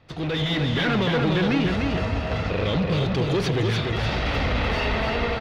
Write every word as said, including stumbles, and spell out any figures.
ఈ మేనమామ గుండెల్ని రంపాలతో కోసి వెళ్ళారు.